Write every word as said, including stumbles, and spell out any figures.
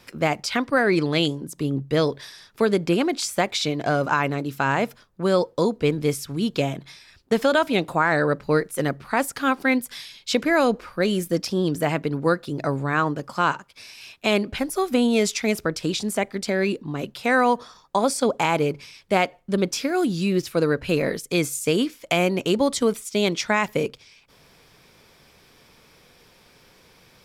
that temporary lanes being built for the damaged section of I ninety-five will open this weekend. The Philadelphia Inquirer reports in a press conference, Shapiro praised the teams that have been working around the clock. And Pennsylvania's Transportation Secretary, Mike Carroll, also added that the material used for the repairs is safe and able to withstand traffic.